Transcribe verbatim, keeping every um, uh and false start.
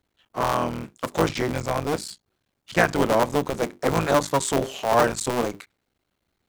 Um, of course, Jaden's on this. He can't do it off though, because like everyone else felt so hard and so like